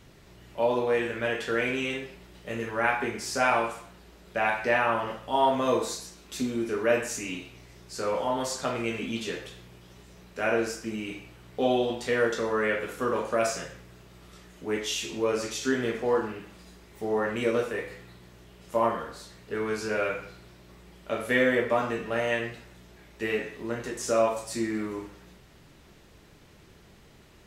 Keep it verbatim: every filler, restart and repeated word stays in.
all the way to the Mediterranean, and then wrapping south back down almost to the Red Sea, so almost coming into Egypt. That is the old territory of the Fertile Crescent, which was extremely important for Neolithic farmers. It was a, a very abundant land that lent itself to